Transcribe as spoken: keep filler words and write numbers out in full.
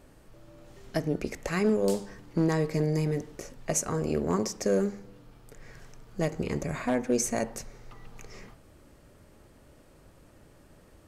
Let me pick time rule. Now you can name it as only you want to. Let me enter hard reset.